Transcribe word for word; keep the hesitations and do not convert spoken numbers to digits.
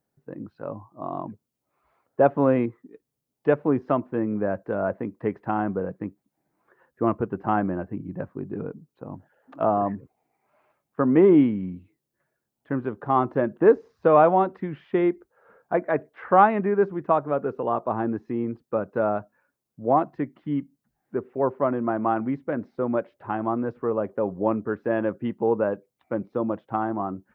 things. So um, definitely, definitely something that uh, I think takes time, but I think if you want to put the time in, I think you definitely do it. So um, for me, in terms of content, this, so I want to shape, I, I try and do this. We talk about this a lot behind the scenes, but uh, want to keep the forefront in my mind. We spend so much time on this. We're like the one percent of people that spend so much time on